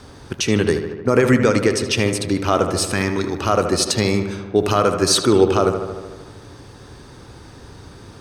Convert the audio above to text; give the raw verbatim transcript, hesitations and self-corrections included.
Opportunity. Not everybody gets a chance to be part of this family or part of this team or part of this school or part of...